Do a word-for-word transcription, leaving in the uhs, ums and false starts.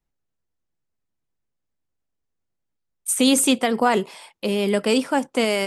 Sí, sí, tal cual. Eh, lo que dijo este